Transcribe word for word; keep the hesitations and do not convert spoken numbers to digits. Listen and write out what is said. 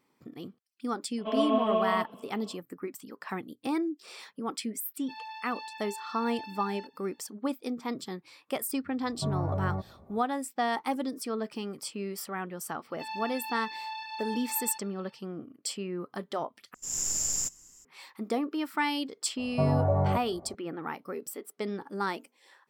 You want to be more aware of the energy of the groups that you're currently in. You want to seek out those high vibe groups with intention. Get super intentional about what is the evidence you're looking to surround yourself with. What is the belief system you're looking to adopt? And don't be afraid to pay to be in the right groups. It's been like